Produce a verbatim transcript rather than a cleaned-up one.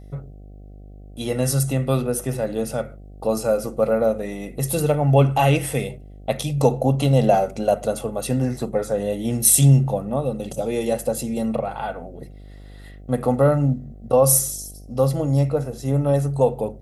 Y en esos tiempos ves que salió esa cosa súper rara de... Esto es Dragon Ball A F. Aquí Goku tiene la, la transformación del Super Saiyajin cinco, ¿no? Donde el cabello ya está así bien raro, güey. Me compraron dos, dos muñecos así. Uno es Goku